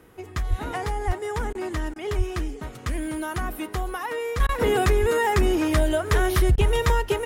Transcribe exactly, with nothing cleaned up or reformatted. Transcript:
Elle me one in a million. Nana fit to marry. Me oh baby baby, you love me. She give me more, give me